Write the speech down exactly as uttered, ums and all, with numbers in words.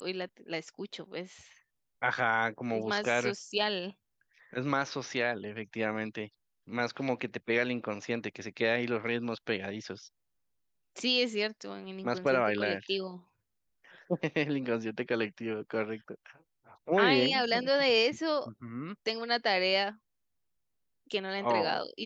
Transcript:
hoy la, la escucho, pues. Ajá, como es buscar. Más social. Es más social, efectivamente. Más como que te pega el inconsciente, que se queda ahí los ritmos pegadizos. Sí, es cierto, en el más para bailar. Colectivo. El inconsciente colectivo, correcto. Muy Ay, bien. Hablando de eso, uh-huh. tengo una tarea que no la he entregado. Oh. Y